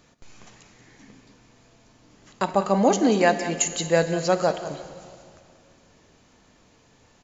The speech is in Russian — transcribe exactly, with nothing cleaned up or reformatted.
А пока можно я отвечу тебе одну загадку?